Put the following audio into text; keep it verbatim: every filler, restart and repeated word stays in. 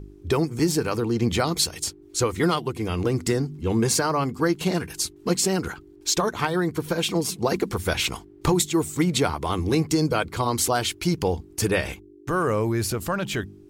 don't visit other leading job sites. So if you're not looking on LinkedIn, you'll miss out on great candidates like Sandra. Start hiring professionals like a professional. Post your free job on linkedin dot com slash people today. Burrow is a furniture...